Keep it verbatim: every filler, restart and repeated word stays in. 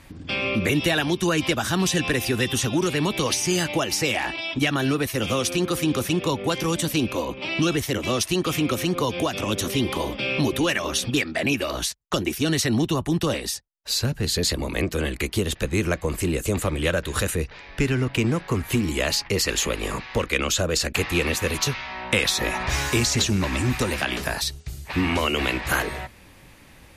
Vente a la Mutua y te bajamos el precio de tu seguro de moto, sea cual sea. Llama al nueve cero dos, cinco cinco cinco, cuatro ocho cinco. nueve cero dos, cinco cinco cinco, cuatro ocho cinco. Mutueros, bienvenidos. Condiciones en Mutua punto es. ¿Sabes ese momento en el que quieres pedir la conciliación familiar a tu jefe, pero lo que no concilias es el sueño, porque no sabes a qué tienes derecho? Ese, ese es un momento legalitas. Monumental.